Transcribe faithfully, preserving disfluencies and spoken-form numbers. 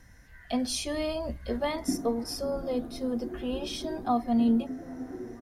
Ensuing events also led to the creation of an independent